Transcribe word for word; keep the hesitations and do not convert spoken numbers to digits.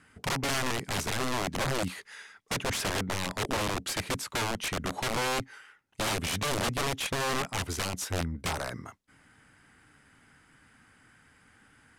problémy a zranení druhých, ať už se jedná o újmu psychickou či duchovní, je vždy jedinečným a vzácným darem.